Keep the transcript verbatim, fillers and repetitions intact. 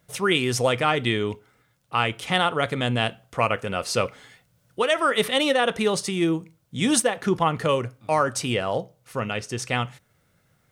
threes like I do, I cannot recommend that product enough. So whatever, if any of that appeals to you, use that coupon code R T L for a nice discount.